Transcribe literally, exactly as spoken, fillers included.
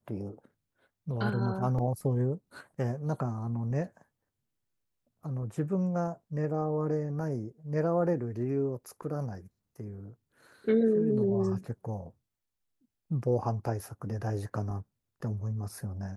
っていうのはあります。ああの、そういう、えーなんかあのね、あの、自分が狙われない、狙われる理由を作らないっていう、ー、そういうのはうん。結構防犯対策で大事かなって思いますよね。